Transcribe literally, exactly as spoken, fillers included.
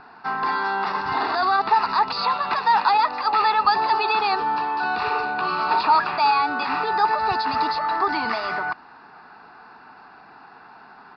Sabahtan akşama kadar ayakkabılara bakabilirim. Çok beğendim. Bir doku seçmek için bu düğmeye dokun.